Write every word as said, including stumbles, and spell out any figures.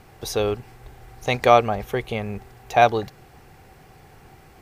episode. Thank God my freaking tablet